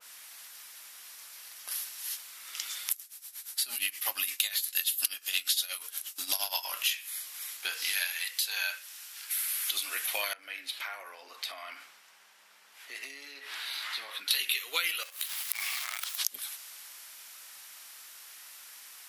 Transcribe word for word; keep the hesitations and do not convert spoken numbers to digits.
Some of you probably guessed this from it being so large, but yeah, it uh, doesn't require mains power all the time. So I can take it away, look.